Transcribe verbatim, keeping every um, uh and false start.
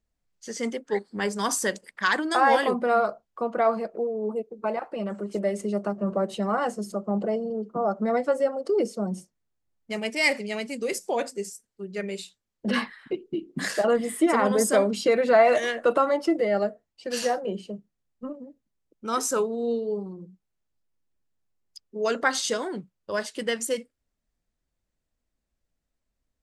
sessenta e pouco. Mas, nossa, é caro não, Ah, e óleo. comprar, comprar o, re- o refil vale a pena, porque daí você já tá com o potinho lá, você só compra e coloca. Minha mãe fazia muito isso antes. Minha mãe tem, é, minha mãe tem dois potes desse, do de ameixa. Ela é Você tem uma viciada, então o noção? cheiro já é É, totalmente dela. Cheiro de ameixa. Uhum. nossa, o, o óleo paixão, eu acho que deve ser